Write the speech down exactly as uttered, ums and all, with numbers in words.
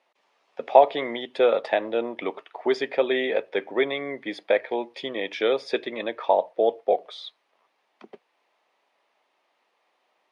The parking meter attendant looked quizzically at the grinning, bespectacled teenager sitting in a cardboard box.